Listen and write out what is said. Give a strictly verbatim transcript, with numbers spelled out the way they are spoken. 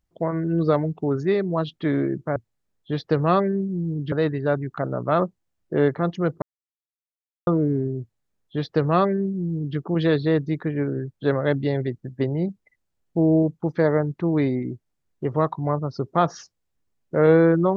Quand nous avons causé, moi, je te, bah, justement, je parlais déjà du carnaval. Euh, quand tu me parles, euh, justement, du coup, j'ai j'ai dit que je, j'aimerais bien ve- venir pour, pour faire un tour et, et voir comment ça se passe. Euh, non,